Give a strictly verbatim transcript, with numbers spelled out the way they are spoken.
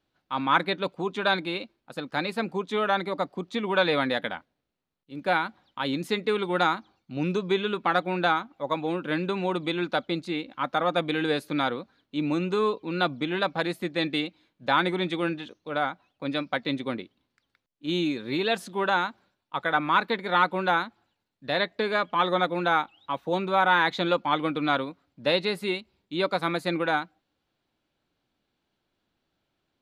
ఆ మార్కెట్‌లో కూర్చోడానికి అసలు కనీసం కూర్చోవడానికి ఒక కుర్చీలు గూడా లేవండి అక్కడ. ఇంకా ఆ ఇన్సెంటివ్‌లు గూడా ముందు బిల్లులు పడకుండా ఒక మూడు రెండు, మూడు బిల్లులు తప్పించి ఆ తర్వాత బిల్లులు వేస్తున్నారు. ఈ ముందు ఉన్న బిల్లుల పరిస్థితి ఏంటి? దాని గురించి గురించి కూడా కొంచెం పట్టించుకోండి. ఈ రీలర్స్ కూడా అక్కడ మార్కెట్‌కి రాకుండా డైరెక్ట్‌గా పాల్గొనకుండా ఆ ఫోన్ ద్వారా యాక్షన్‌లో పాల్గొంటున్నారు. దయచేసి ఈ యొక్క సమస్యను కూడా